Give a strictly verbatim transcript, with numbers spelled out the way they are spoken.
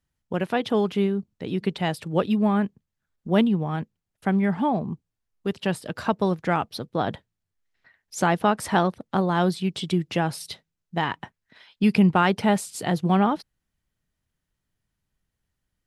What if I told you that you could test what you want, when you want, from your home with just a couple of drops of blood? Cyphox Health allows you to do just that. You can buy tests as one-offs